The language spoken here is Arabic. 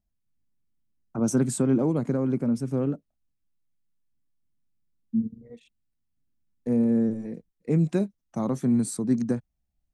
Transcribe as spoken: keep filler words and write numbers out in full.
هبقى اسالك السؤال الاول بعد كده اقول لك انا مسافر ولا لا. ماشي. آه، امتى تعرفي ان الصديق ده